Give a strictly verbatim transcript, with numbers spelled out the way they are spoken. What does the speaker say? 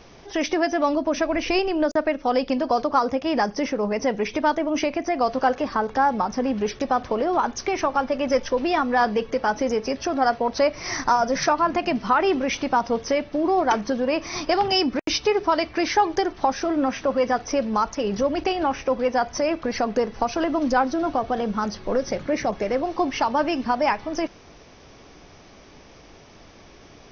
সৃষ্টি হয়েছে বঙ্গোপসাগরে সেই নিম্নচাপের ফলে কিন্তু গতকাল থেকেই রাজ্যে শুরু হয়েছে বৃষ্টিপাত এবং সেক্ষেত্রে গতকালকে হালকা মাঝারি বৃষ্টিপাত হলেও আজকে সকাল থেকে যে ছবি আমরা দেখতে পাচ্ছি, যে চিত্র ধরা পড়ছে, যে সকাল থেকে ভারী বৃষ্টিপাত হচ্ছে পুরো রাজ্য জুড়ে এবং এই বৃষ্টির ফলে কৃষকদের ফসল নষ্ট হয়ে যাচ্ছে, মাঠে জমিতেই নষ্ট হয়ে যাচ্ছে কৃষকদের ফসল এবং যার জন্য কপালে ভাঁজ পড়েছে কৃষকদের এবং খুব স্বাভাবিকভাবে এখন যে